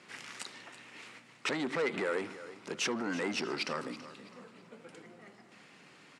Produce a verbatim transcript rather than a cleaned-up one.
Turn your plate, Gary. The children in Asia are starving.